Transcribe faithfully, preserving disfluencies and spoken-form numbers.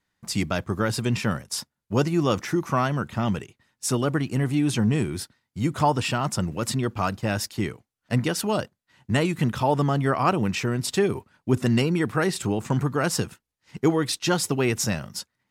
To you by Progressive Insurance. Whether you love true crime or comedy, celebrity interviews or news, you call the shots on what's in your podcast queue. And guess what? Now you can call them on your auto insurance too with the Name Your Price tool from Progressive. It works just the way it sounds.